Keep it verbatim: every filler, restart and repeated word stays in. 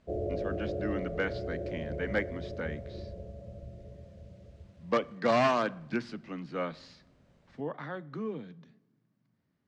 and so just doing the best they can. They make mistakes. But God disciplines us for our good.